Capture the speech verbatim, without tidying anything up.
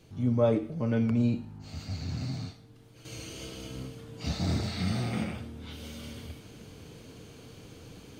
You might want to meet